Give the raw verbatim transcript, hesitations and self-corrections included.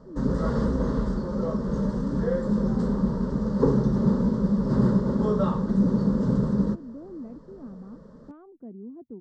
દો લડકી આમાં કામ કર્યું હતું.